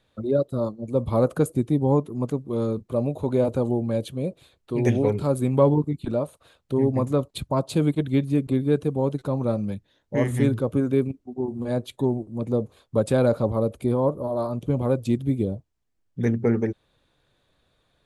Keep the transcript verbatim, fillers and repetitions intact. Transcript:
बढ़िया था। मतलब भारत का स्थिति बहुत मतलब अ, प्रमुख हो गया था वो मैच में। तो वो बिल्कुल। था जिम्बाब्वे के खिलाफ। हम्म तो हम्म मतलब छ- पाँच छह विकेट गिर जे- गिर गए थे बहुत ही कम रन में। और हम्म फिर हम्म। कपिल देव ने वो मैच को मतलब बचाए रखा भारत के, और, और अंत में भारत जीत भी गया। बिल्कुल बिल्कुल।